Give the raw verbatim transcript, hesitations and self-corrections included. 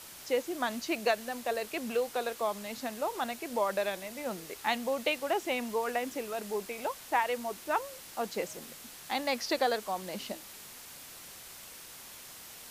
వచ్చేసి మంచి గంధం కలర్ కి బ్లూ కలర్ కాంబినేషన్ లో మనకి బార్డర్ అనేది ఉంది. అండ్ బూటీ కూడా same gold and silver బూటీలో sari మొత్తం వచ్చేసింది. And next colour combination